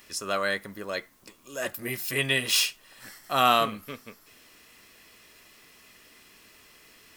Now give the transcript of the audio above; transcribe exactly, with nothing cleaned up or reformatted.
so that way I can be like, let me finish. Um,